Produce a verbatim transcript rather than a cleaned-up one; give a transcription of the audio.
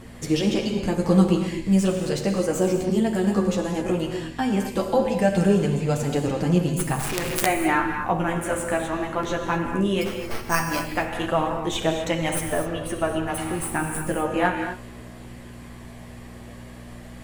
zwierzęcia i uprawy konopi. Nie zrobił zaś tego za zarzut nielegalnego posiadania broni, a jest to obligatoryjne, mówiła sędzia Dorota Niewińska. Stwierdzenia obrońcy oskarżonego, że pan nie jest w stanie takiego doświadczenia spełnić z uwagi na swój stan zdrowia,